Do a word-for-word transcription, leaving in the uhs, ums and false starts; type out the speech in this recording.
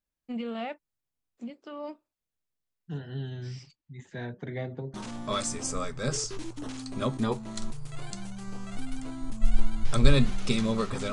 di lab gitu. Hmm, bisa tergantung. Oh, I see. So like this? Nope. Nope. I'm gonna game over because I don't